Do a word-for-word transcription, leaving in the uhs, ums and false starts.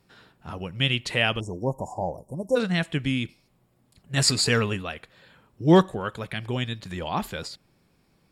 uh, what many tab as a workaholic. And it doesn't have to be necessarily like work work, like I'm going into the office.